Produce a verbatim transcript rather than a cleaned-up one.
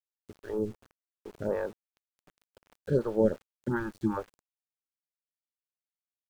green, cayenne, because the water. I mean, it's too much.